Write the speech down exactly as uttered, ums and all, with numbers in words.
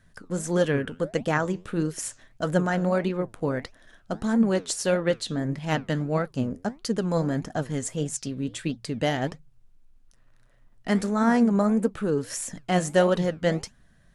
was littered with the galley proofs of the Minority Report, upon which Sir Richmond had been working up to the moment of his hasty retreat to bed. And lying among the proofs, as though it had been